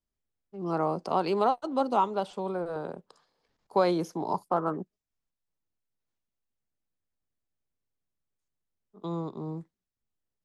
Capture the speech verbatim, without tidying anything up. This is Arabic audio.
الإمارات، اه الإمارات برضو عاملة شغل كويس مؤخرا. م- م.